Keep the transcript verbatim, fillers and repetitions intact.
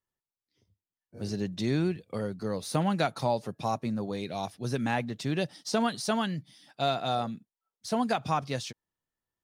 Was it a dude or a girl? Someone got called for popping the weight off. Was it Magnituda? Someone, someone, uh, um, someone got popped yesterday.